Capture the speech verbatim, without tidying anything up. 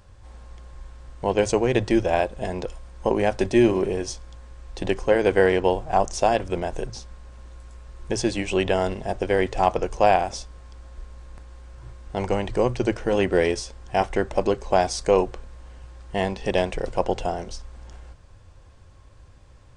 Well, there's a way to do that, and what we have to do is to declare the variable outside of the methods. This is usually done at the very top of the class. I'm going to go up to the curly brace after public class scope and hit enter a couple times.